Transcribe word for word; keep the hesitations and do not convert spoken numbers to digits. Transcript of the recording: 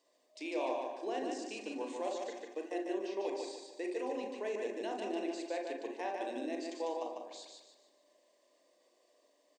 T R Glenn and Stephen were frustrated, but had no choice. They could only pray that nothing unexpected would happen in the next twelve hours.